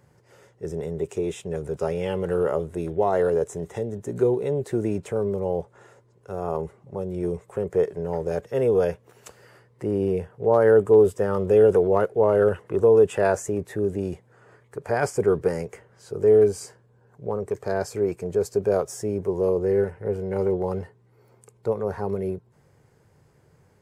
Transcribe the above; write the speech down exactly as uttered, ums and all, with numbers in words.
is an indication of the diameter of the wire that's intended to go into the terminal uh, when you crimp it and all that. Anyway, the wire goes down there, the white wire below the chassis, to the capacitor bank. So there's one capacitor you can just about see below there. There's another one. Don't know how many